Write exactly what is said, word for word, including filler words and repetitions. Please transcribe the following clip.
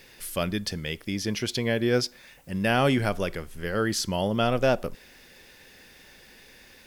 funded to make these interesting ideas. And now you have like a very small amount of that, but